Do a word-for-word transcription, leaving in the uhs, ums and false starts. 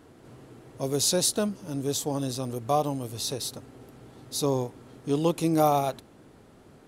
of a system, and this one is on the bottom of a system. So you're looking at